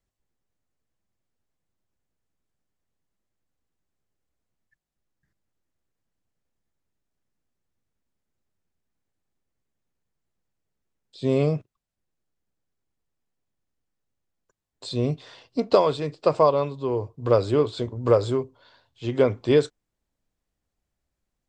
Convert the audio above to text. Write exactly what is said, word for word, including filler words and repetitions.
Sim, sim. Então, a gente está falando do Brasil, assim, o Brasil gigantesco.